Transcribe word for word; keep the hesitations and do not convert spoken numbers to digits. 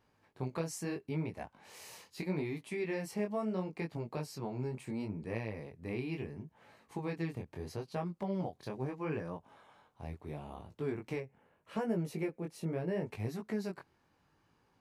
돈가스입니다. 지금 일주일에 세 번 넘게 돈가스 먹는 중인데 내일은 후배들 대표해서 짬뽕 먹자고 해볼래요. 아이고야, 또 이렇게 한 음식에 꽂히면은 계속해서 그